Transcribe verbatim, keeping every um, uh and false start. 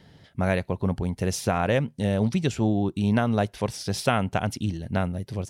magari a qualcuno può interessare, eh, un video su i Nanlite Force sessanta, anzi il Nanlite Force